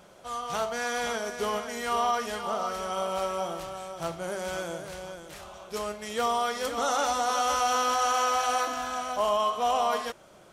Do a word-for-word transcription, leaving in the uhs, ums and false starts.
همه دنیای من، همه دنیای من، آقای